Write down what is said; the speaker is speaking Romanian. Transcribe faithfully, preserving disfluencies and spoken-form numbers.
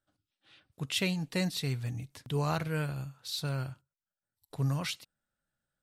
Cu ce intenție ai venit? Doar să cunoști?